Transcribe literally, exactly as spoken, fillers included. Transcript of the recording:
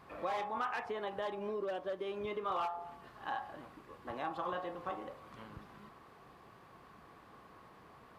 waaye bu ma agsee nag daal di muuruwaata day ñu di ma wax ah da ngay am soxla te du faju de